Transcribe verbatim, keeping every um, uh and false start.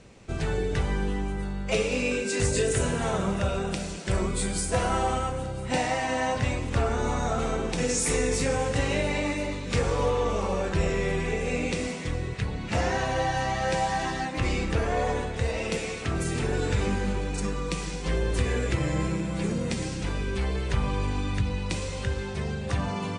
Age is just a number. Don't you stop having fun. This is your day, your day. Happy birthday to you, to you.